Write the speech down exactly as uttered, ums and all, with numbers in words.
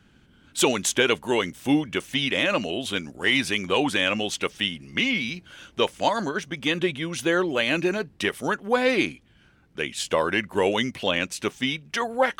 So instead of growing food to feed animals and raising those animals to feed me, the farmers began to use their land in a different way. They started growing plants to feed directly